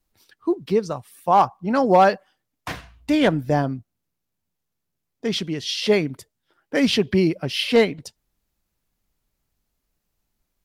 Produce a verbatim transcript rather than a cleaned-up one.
Who gives a fuck? You know what? Damn them. They should be ashamed. They should be ashamed.